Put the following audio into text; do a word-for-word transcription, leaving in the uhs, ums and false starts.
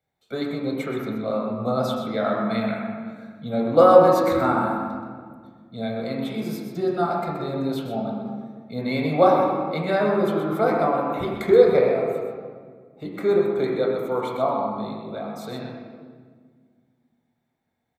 Speaking the truth in love must be our manner. You know, love is kind. You know, and Jesus did not condemn this woman in any way. And you know, as we reflect on it, he could have. He could have picked up the first dollar meal without sin.